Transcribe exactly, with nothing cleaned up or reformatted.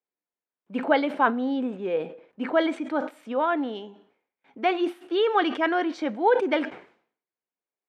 di quelle famiglie, di quelle situazioni, degli stimoli che hanno ricevuti, del